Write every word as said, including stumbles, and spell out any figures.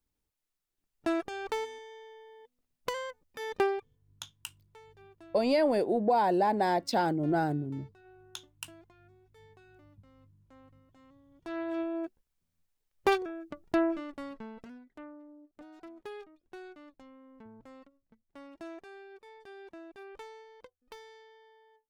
Onye nwe ụgbọala na-acha anụnụ anụnụ?